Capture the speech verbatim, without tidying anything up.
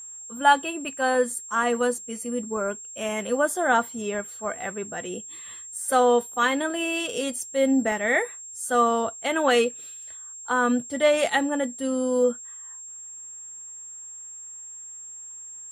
vlogging because I was busy with work and it was a rough year for everybody. So finally it's been better. So anyway, um today I'm gonna do